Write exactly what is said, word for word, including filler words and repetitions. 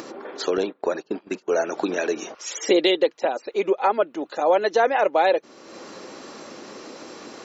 sauran kwanakin da ranakun ya rage. Sai dai Dakta Sa'idu Ahmad Dukawa na Jami'ar Bayero